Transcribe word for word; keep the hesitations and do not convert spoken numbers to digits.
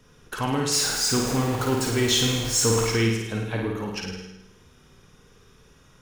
Commerce, silkworm cultivation, silk trade, and agriculture.